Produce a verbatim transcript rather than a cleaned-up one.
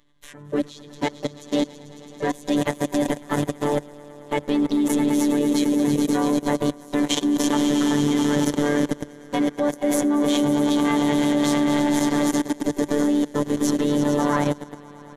which the resting at the dead of had been easily swayed to and fro by the exertions of the carnivorous bird, and it was this motion which had at first impressed us with the belief of its being alive.